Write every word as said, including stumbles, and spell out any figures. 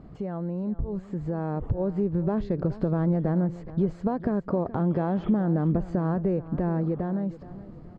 Specijalni impuls za poziv vašeg gostovanja danas je svakako angažman ambasade da jedanaest